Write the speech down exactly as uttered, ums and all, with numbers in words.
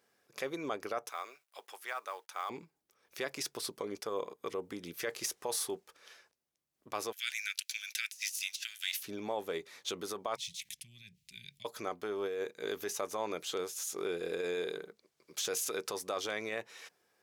Kevin McGrattan opowiadał tam, w jaki sposób oni to robili, w jaki sposób bazowali na dokumentacji zdjęciowej, filmowej, żeby zobaczyć, które okna były wysadzone przez, przez to zdarzenie.